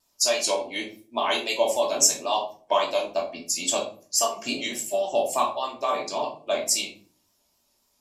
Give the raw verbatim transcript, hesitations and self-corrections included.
製造與買美國貨等承諾。拜登特別指出，芯片與科學法案帶嚟咗勵志。